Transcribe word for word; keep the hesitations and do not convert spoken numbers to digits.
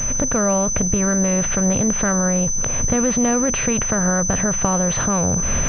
The girl could be removed from the infirmary. There was no retreat for her but her father's home.